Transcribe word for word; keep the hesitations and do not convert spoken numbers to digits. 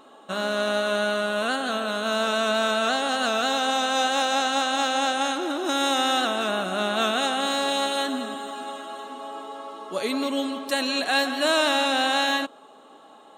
وإن رمت الأذان